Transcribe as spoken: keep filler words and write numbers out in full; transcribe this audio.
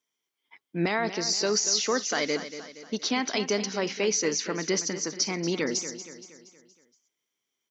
Merrick is so short-sighted, he can't identify faces from a distance of ten meters.